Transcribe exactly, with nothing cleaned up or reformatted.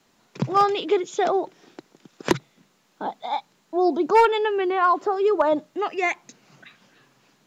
Well, I need to get it set up. Right there. We'll be going in a minute, I'll tell you when. Not yet.